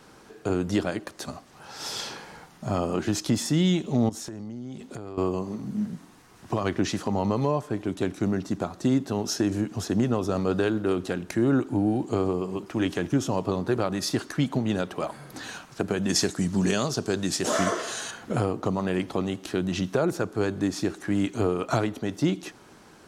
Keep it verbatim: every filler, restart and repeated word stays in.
euh, directe. Euh, jusqu'ici, on s'est mis, euh, avec le chiffrement homomorphe, avec le calcul multipartite, on s'est, vu, on s'est mis dans un modèle de calcul où euh, tous les calculs sont représentés par des circuits combinatoires. Ça peut être des circuits booléens, ça peut être des circuits euh, comme en électronique digitale, ça peut être des circuits euh, arithmétiques,